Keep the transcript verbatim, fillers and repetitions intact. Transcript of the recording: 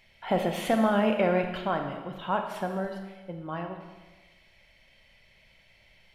has a semi-arid climate with hot summers and mild